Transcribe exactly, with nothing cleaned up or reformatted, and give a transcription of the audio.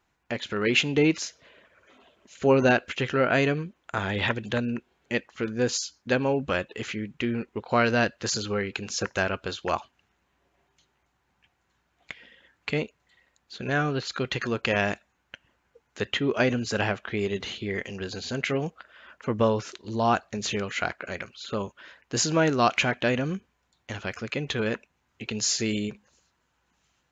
expiration dates for that particular item. I haven't done it for this demo, but if you do require that, this is where you can set that up as well. Okay, so now let's go take a look at the two items that I have created here in Business Central for both lot and serial track items. So this is my lot tracked item, and if I click into it, you can see